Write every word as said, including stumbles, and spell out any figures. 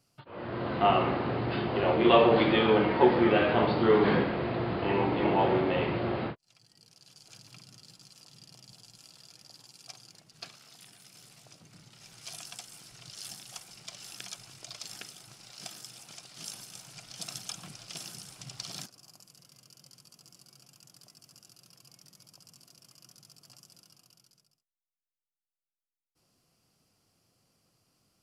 Um, you know, we love what we do, and hopefully that comes through in, in, in what we make.